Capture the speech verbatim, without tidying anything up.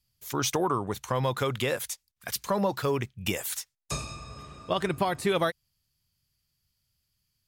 First order with promo code GIFT. That's promo code GIFT. Welcome to part two of our